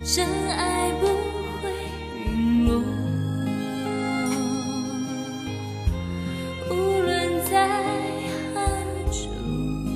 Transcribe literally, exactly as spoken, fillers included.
真爱不会陨落，无论在